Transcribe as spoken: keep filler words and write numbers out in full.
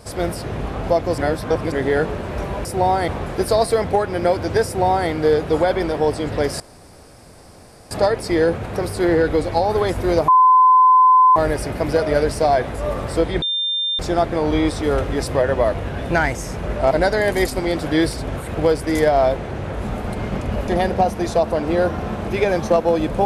Adjustments, buckles, nerves, both are here. This line, it's also important to note that this line, the, the webbing that holds you in place, starts here, comes through here, goes all the way through the harness and comes out the other side. So if you you're not going to lose your, your spreader bar. Nice. Uh, another innovation that we introduced was the uh, your hand capacity soft on here. If you get in trouble, you pull